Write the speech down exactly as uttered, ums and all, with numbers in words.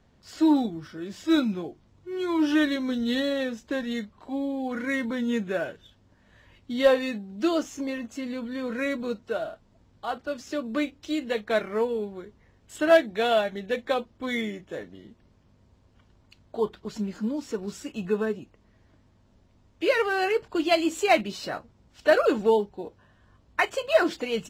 Слушай, сынок, неужели мне, старику, рыбы не дашь? Я ведь до смерти люблю рыбу-то, а то все быки да коровы, с рогами да копытами. Кот усмехнулся в усы и говорит: первую рыбку я лисе обещал, вторую волку, а тебе уж третью